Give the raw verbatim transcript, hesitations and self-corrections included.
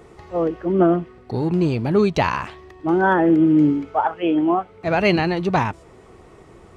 Oi, cũng nữa. Cũng nih, mana uita? Mga pare mo. Eh pare na na jubab.